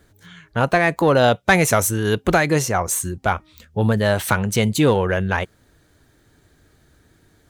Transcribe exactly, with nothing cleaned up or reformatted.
然后大概过了半个小时，不到一个小时吧，我们的房间就有人来。